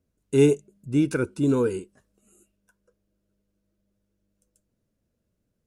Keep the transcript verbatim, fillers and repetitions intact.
e D-E